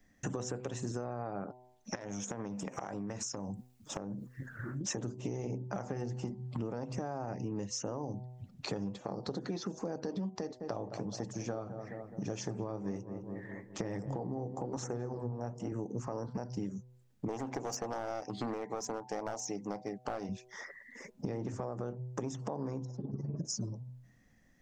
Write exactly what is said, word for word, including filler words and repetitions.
você precisa, é justamente a imersão, sabe? Sendo que acredito que durante a imersão que a gente fala, tudo que isso foi até de um TED Talk, eu não sei se tu já, já chegou a ver, que é como, como ser um nativo, um falante nativo, mesmo que você na, mesmo que você não tenha nascido naquele país. E aí ele falava principalmente assim,